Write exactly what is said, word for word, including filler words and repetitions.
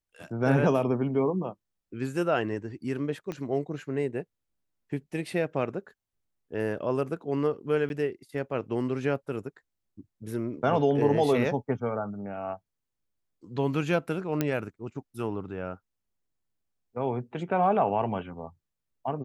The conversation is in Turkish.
Sizde ne Evet. kadardı bilmiyorum da. Bizde de aynıydı. yirmi beş kuruş mu on kuruş mu neydi? Hüptürük şey yapardık. E, alırdık. Onu böyle bir de şey yapardık. Dondurucuya attırdık. Bizim Ben o bu dondurma e, olayını şeye. çok geç öğrendim ya. Dondurucuya attırdık onu yerdik. O çok güzel olurdu ya. Ya o hütteciler hala var mı acaba? Harbi